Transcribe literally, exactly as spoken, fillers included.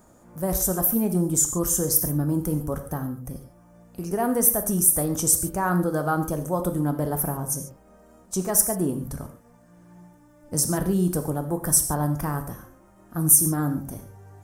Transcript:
Verso la fine di un discorso estremamente importante, il grande statista, incespicando davanti al vuoto di una bella frase, ci casca dentro, e smarrito, con la bocca spalancata, ansimante,